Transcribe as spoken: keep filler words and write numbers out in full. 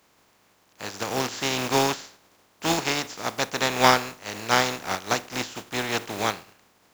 As the old saying goes, two heads are better than one and nine are likely superior to one.